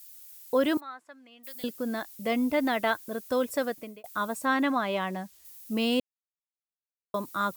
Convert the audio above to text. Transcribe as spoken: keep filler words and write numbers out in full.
ഒരു മാസം നീണ്ടുനിൽക്കുന്ന ദണ്ഡനട നൃത്തോത്സവത്തിന്റെ അവസാനമായാണ് മേരു ഉത്സവം ആഘോഷിക്കുന്നത്.